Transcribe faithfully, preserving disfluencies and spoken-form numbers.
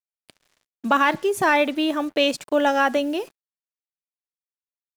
बाहर की साइड भी हम पेस्ट को लगा देंगे।